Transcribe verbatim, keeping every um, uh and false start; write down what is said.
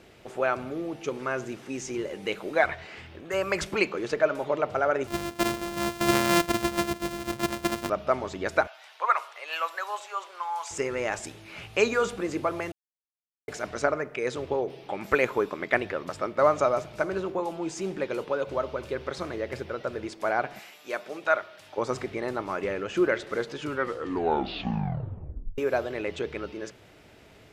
fuera mucho más difícil de jugar. De, me explico, yo sé que a lo mejor la palabra difícil adaptamos y ya está. Pues bueno, en los negocios no se ve así. Ellos principalmente, a pesar de que es un juego complejo y con mecánicas bastante avanzadas, también es un juego muy simple que lo puede jugar cualquier persona, ya que se trata de disparar y apuntar, cosas que tienen la mayoría de los shooters, pero este shooter lo hace librado en el hecho de que no tienes